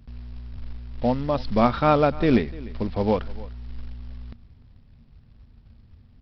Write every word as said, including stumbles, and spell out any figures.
Con más baja la tele, por favor.